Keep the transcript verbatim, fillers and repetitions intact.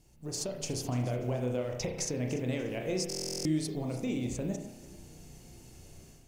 Researchers find out whether there are ticks in a given area is to use one of these, and this